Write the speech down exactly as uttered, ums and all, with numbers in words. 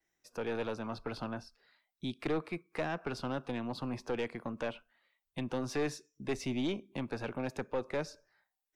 historias de las demás personas. Y creo que cada persona tenemos una historia que contar. Entonces decidí empezar con este podcast